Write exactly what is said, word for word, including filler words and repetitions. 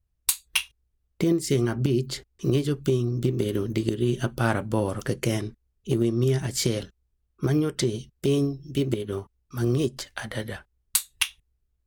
Tin ceng abic ngec piny bibedo digri apar aboro keken i wi mia acel, ma nyuti piny bibedo ma ngic adada.